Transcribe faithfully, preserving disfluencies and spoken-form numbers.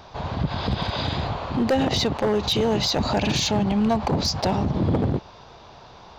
Да, все получилось, все хорошо, немного устал.